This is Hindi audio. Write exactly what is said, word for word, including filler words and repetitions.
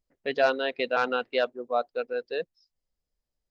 पे जाना है, केदारनाथ की आप जो बात कर रहे थे।